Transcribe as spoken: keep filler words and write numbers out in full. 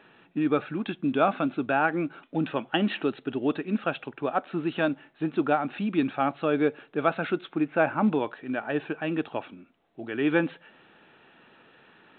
Die überfluteten Dörfern zu bergen und vom Einsturz bedrohte Infrastruktur abzusichern, sind sogar Amphibienfahrzeuge der Wasserschutzpolizei Hamburg in der Eifel eingetroffen. Roger Levens,